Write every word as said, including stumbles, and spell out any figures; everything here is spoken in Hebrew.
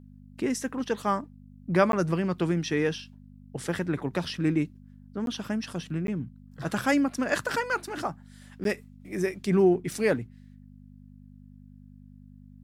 כי ההסתכלות שלך גם על הדברים הטובים שיש, הופכת לכל כך שלילית. זה אומר שהחיים שלך שלילים. אתה חי עם עצמך, איך אתה חי עם עצמך? וזה כאילו הפריע לי.